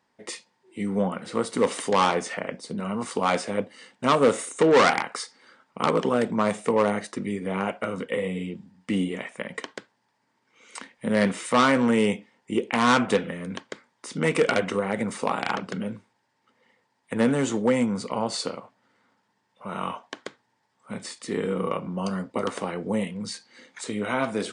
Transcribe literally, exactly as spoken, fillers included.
you want. So let's do a fly's head. So now I have a fly's head. Now the thorax. I would like my thorax to be that of a bee, I think. And then finally, the abdomen. Let's make it a dragonfly abdomen. And then there's wings also. Well, let's do a monarch butterfly wings. So you have this